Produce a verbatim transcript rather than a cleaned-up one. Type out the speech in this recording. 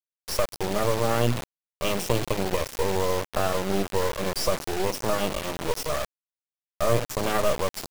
sucks with another line, and same thing with West, so we'll uh, remove and it sucks with this line and this line. Alright, so now that looks